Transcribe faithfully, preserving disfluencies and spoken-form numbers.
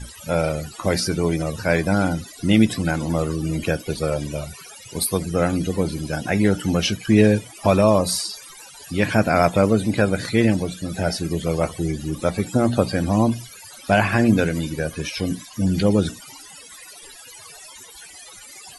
کایسدو و اینا رو خریدن نمیتونن اونا رو روی نیمکت بذارن و استاد دارن اونجا بازی میدن. اگه یادتون باشه توی پالاس یه خط عقب‌تر بازی میکرد و خیلی هم بازیکن تاثیرگذار و خوبی بود و فکر کنم تاتنهام برای همین داره میگیرتش، چون اونجا بازی